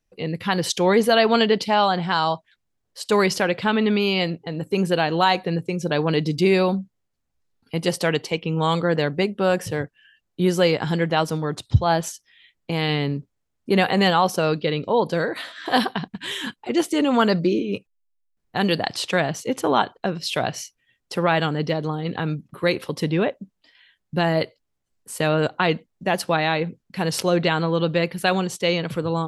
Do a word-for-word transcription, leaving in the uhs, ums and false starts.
and the kind of stories that I wanted to tell and how stories started coming to me and, and the things that I liked and the things that I wanted to do. It just started taking longer. They're big books, they're usually a hundred thousand words plus. And, you know, and then also getting older, I just didn't want to be under that stress. It's a lot of stress to write on a deadline. I'm grateful to do it. But so I, that's why I kind of slowed down a little bit, because I want to stay in it for the long